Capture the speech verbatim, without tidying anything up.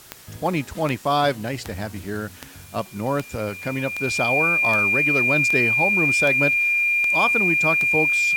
twenty twenty-five. Nice to have you here up north. Uh, coming up this hour, our regular Wednesday homeroom segment. Often we talk to folks